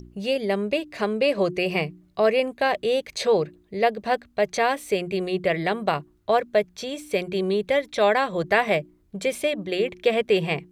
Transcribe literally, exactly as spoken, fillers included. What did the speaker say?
ये लंबे खंभे होते हैं और इनका एक छोर लगभग पचास सेंटीमीटर लंबा और पच्चीस सेंटीमीटर चौड़ा होता है, जिसे ब्लेड कहते हैं।